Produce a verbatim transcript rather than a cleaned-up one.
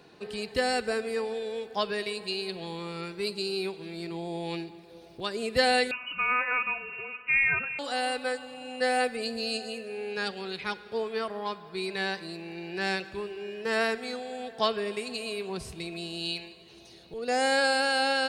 الكتاب من قبله هم به يؤمنون وإذا آمنا به إنه الحق من ربنا إنا كنا من قبله مسلمين أولئك